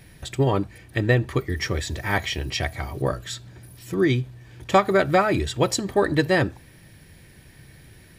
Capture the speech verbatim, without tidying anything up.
Just one, and then put your choice into action and check how it works. Three, talk about values. What's important to them?